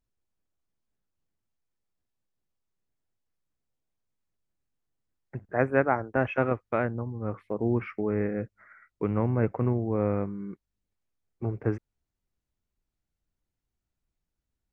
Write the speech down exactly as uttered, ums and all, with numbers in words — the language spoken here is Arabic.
انت عايز لعيبة عندها شغف بقى ان هم ما يخسروش و... وان هم يكونوا آم، ممتازين.